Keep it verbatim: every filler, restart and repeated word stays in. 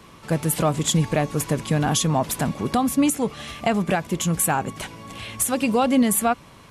katastrofičnih pretpostavki o našem opstanku. U tom smislu, evo praktičnog saveta. Svake godine svak